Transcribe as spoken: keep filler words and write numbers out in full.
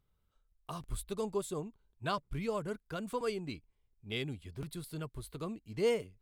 ఆ పుస్తకం కోసం నా ప్రీ ఆర్డర్ కన్ఫర్మ్ అయింది. నేను ఎదురుచూస్తున్న పుస్తకం ఇదే.